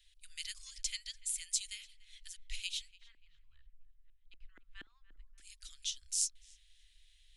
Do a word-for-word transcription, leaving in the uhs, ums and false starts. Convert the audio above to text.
Your medical attendant sends you there as a patient and an invalid. You can rebel with a clear conscience.